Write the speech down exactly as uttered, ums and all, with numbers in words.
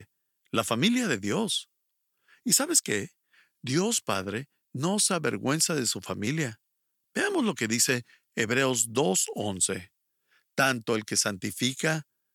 la familia de Dios. ¿Y sabes qué? Dios Padre no se avergüenza de su familia. Veamos lo que dice Hebreos dos once. Tanto el que santifica